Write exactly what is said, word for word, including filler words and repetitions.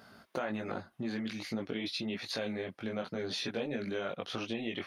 Танина незамедлительно провести неофициальное пленарное заседание для обсуждения реформы.